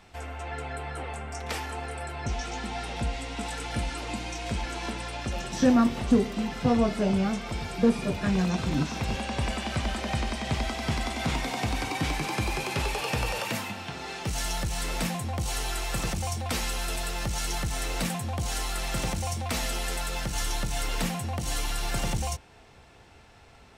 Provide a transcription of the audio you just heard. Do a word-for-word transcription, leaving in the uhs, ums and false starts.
Trzymam kciuki, powodzenia, do spotkania na finiszu.